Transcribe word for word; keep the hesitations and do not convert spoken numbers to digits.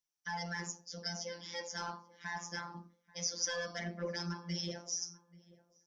Además, su canción Heads Up, Hands Down es usada para el programa The Hills.